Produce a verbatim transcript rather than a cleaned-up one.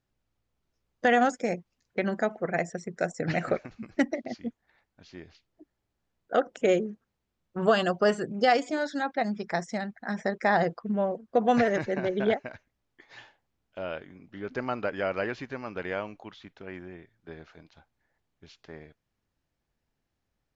Esperemos que, que nunca ocurra esa situación mejor. Sí, así es. Ok. Bueno, pues ya hicimos una planificación acerca de cómo, cómo me defendería. Ah, yo te mandaría, la verdad yo sí te mandaría un cursito ahí de, de defensa. Este,